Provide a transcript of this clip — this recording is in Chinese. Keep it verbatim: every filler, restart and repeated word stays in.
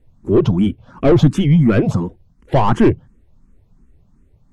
国主义，而是基于原则、法治。